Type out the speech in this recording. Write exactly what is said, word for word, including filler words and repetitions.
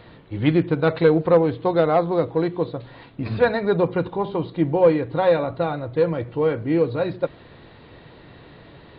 I vidite, dakle, upravo iz toga razloga koliko sam... I sve negde do pred kosovski boj je trajala ta anatema i to je bio zaista...